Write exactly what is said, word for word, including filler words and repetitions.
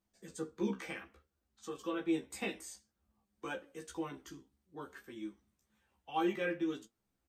it's a boot camp. So it's going to be intense, but it's going to work for you. All you got to do is